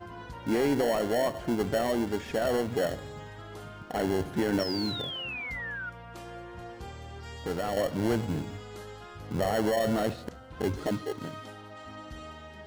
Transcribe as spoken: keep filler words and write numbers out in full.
Yea, though I walk through the valley of the shadow of death, I will fear no evil. For thou art with me, thy rod and thy staff, they comfort me.